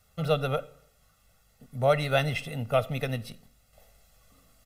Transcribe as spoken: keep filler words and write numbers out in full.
of the body vanished in cosmic energy.